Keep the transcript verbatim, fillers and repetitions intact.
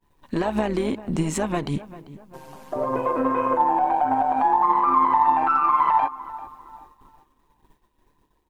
La vallée des avalés.